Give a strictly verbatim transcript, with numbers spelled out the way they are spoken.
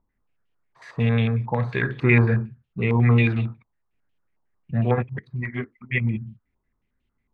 Sim, com certeza. Eu mesmo. Um bom dia.